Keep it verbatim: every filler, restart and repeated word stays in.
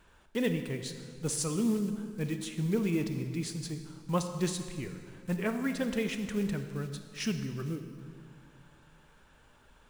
In any case, the saloon and its humiliating indecency must disappear, and every temptation to intemperance should be removed.